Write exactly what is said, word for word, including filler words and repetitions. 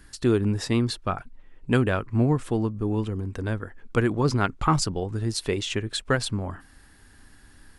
stood in the same spot, no doubt more full of bewilderment than ever, but it was not possible that his face should express more.